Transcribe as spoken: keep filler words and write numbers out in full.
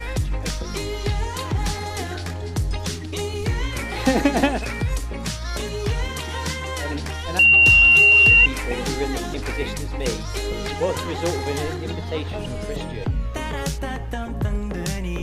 People in the same position as me. What's the result of an invitation from Christian?